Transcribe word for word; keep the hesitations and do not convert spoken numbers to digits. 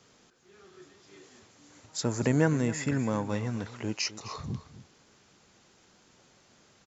современные фильмы о военных летчиках